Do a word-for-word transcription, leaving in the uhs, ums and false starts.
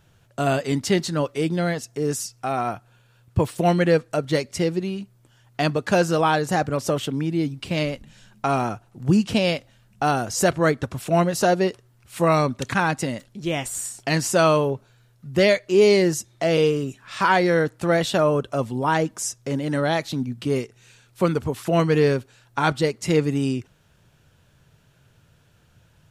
Uh, intentional ignorance is uh, performative objectivity. And because a lot has happened on social media, you can't, uh, we can't uh, separate the performance of it from the content. Yes. And so there is a higher threshold of likes and interaction you get from the performative objectivity.